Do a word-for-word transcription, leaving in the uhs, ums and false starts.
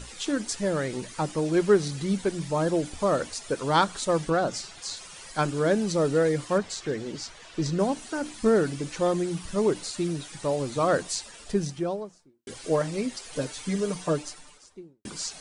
Richard tearing at the liver's deep and vital parts that racks our breasts and rends our very heartstrings is not that bird the charming poet sings with all his arts. 'Tis jealousy or hate that human hearts stings.